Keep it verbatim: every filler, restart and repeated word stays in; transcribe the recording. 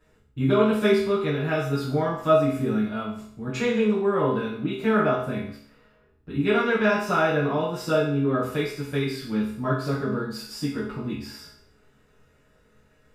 You go into Facebook and it has this warm, fuzzy feeling of, we're changing the world and we care about things. But you get on their bad side and all of a sudden you are face to face with Mark Zuckerberg's secret police.